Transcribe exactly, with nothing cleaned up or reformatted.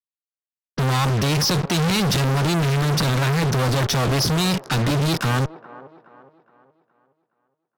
तो आप देख सकते हैं जनवरी महीना चल रहा है दो हज़ार चौबीस में, अभी भी आम